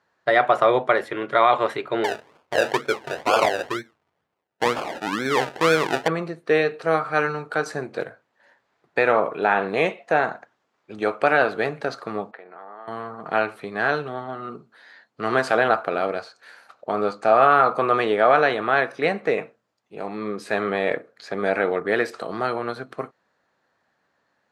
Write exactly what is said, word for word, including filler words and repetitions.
¿Te haya pasado algo parecido en un trabajo, así como algo que te estresara o así? Pues sí, es que yo también intenté trabajar en un call center, pero la neta, yo para las ventas como que no, al final no, no me salen las palabras. Cuando estaba, cuando me llegaba la llamada del cliente, yo, mm, se me, se me revolvía el estómago, no sé por qué.